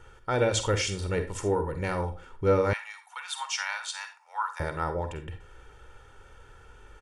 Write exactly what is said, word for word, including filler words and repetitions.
I'd asked questions the night before, but now, well, I knew quite as much as and more than I wanted.